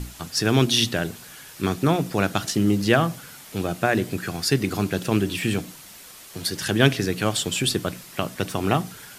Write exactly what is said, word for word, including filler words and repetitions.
C'est vraiment digital. Maintenant, pour la partie média, on ne va pas aller concurrencer des grandes plateformes de diffusion. On sait très bien que les acquéreurs sont sur ces plateformes-là,